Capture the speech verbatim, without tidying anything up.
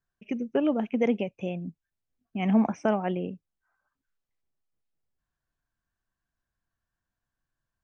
كده فضل وبعد كده رجع تاني. يعني هم أثروا عليه.